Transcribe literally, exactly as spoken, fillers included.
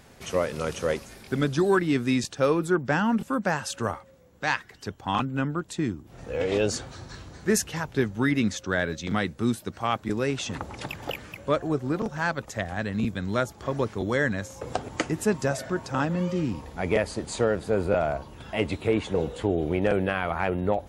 Nitrite and nitrate. The majority of these toads are bound for Bastrop, back to pond number two. There he is. This captive breeding strategy might boost the population, but with little habitat and even less public awareness, it's a desperate time indeed. I guess it serves as an educational tool. We know now how not